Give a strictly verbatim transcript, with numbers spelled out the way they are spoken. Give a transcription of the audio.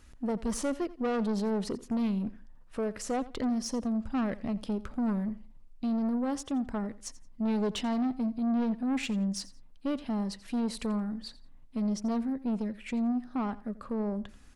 The Pacific well deserves its name, for except in the southern part at Cape Horn, and in the western parts, near the China and Indian Oceans, it has few storms, and is never either extremely hot or cold.